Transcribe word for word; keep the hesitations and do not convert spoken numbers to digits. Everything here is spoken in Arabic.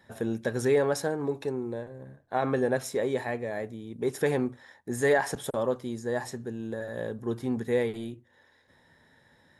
في التغذية مثلا ممكن آه، أعمل لنفسي أي حاجة عادي. بقيت فاهم إزاي أحسب سعراتي، إزاي أحسب ال- البروتين بتاعي.